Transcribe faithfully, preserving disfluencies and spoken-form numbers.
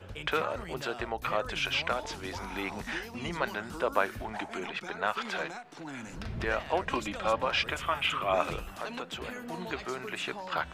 an unser demokratisches Staatswesen legen, niemanden dabei ungebührlich benachteiligen. Der Autoliebhaber Stefan Schrahe hat dazu eine ungewöhnliche Praxis